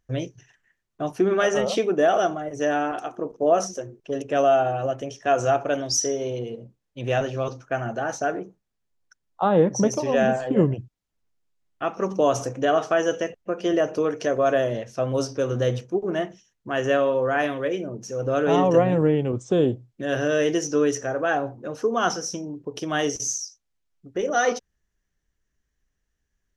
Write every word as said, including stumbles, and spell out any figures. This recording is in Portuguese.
também. É um filme mais Aham. antigo dela, mas é a, a proposta, aquele que ela, ela tem que casar para não ser enviada de volta para o Canadá, sabe? Ah, é? Não Como é sei que se é o tu nome desse já, já... filme? A proposta, que dela faz até com aquele ator que agora é famoso pelo Deadpool, né? Mas é o Ryan Reynolds, eu adoro Ah, ele o Ryan também. Reynolds, sei. Aham, eles dois, cara. Bah, é um, é um filmaço, assim, um pouquinho mais... Bem light,